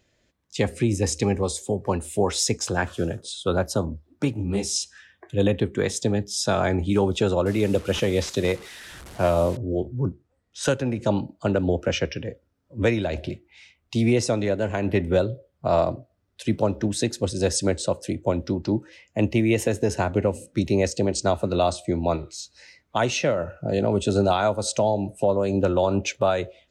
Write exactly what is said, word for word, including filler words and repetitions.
Jefferies' estimate was four point four six lakh units. So that's a big miss relative to estimates. Uh, and Hero, which was already under pressure yesterday, uh, w- would certainly come under more pressure today. Very likely. T V S, on the other hand, did well. Uh, three point two six versus estimates of three point two two. And T V S has this habit of beating estimates now for the last few months. iShare, uh, you know, which is in the eye of a storm following the launch by